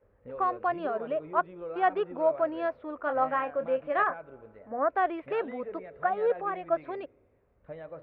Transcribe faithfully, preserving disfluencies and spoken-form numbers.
कम्पनीहरूले अत्यधिक गोपनीय शुल्क लगाएको देखेर म त रिसले भुतुक्कै परेको छु नि।